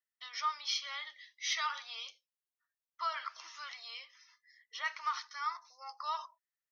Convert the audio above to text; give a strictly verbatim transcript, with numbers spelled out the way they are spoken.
de Jean-Michel Charlier, Paul Couvelier, Jacques Martin ou encore